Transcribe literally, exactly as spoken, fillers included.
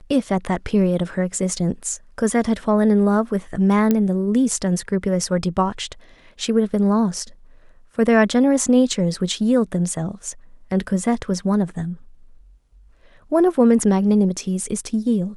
If at that period of her existence, Cosette had fallen in love with a man in the least unscrupulous or debauched, she would have been lost, for there are generous natures which yield themselves, and Cosette was one of them. One of woman's magnanimities is to yield.